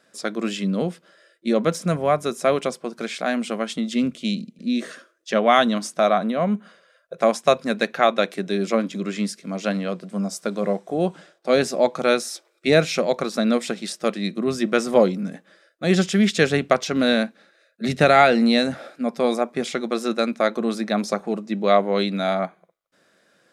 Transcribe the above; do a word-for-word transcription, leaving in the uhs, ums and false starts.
Gruzinów i obecne władze cały czas podkreślają, że właśnie dzięki ich działaniom, staraniom ta ostatnia dekada, kiedy rządzi gruzińskie marzenie od dwunastego roku, to jest okres, pierwszy okres w najnowszej historii Gruzji bez wojny. No i rzeczywiście, jeżeli patrzymy literalnie, no to za pierwszego prezydenta Gruzji Gamsa Hurdi była wojna